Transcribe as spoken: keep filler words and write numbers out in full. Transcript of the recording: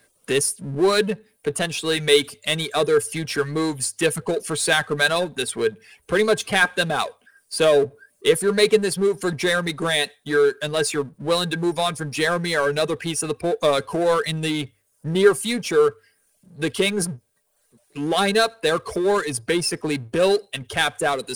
This would potentially make any other future moves difficult for Sacramento. This would pretty much cap them out. So if you're making this move for Jeremy Grant, you're unless you're willing to move on from Jeremy or another piece of the uh, core in the near future, the Kings lineup, their core is basically built and capped out at this